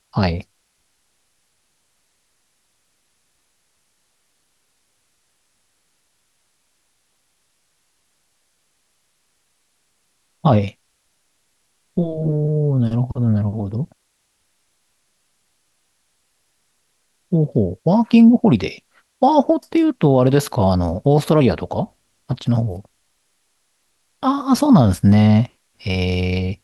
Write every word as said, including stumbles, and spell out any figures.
はい。はい。おー、なるほど、なるほど。ほうほう。ワーキングホリデー。ワーホって言うと、あれですか、あの、オーストラリアとかあっちの方。ああ、そうなんですね。え